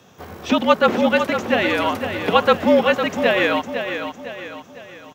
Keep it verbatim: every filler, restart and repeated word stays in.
Sur droite à fond, reste extérieur. Droite à fond, reste extérieur.